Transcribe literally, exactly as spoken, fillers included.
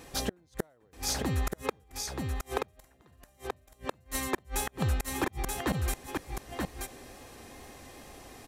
Stern skyways. Stern skyways.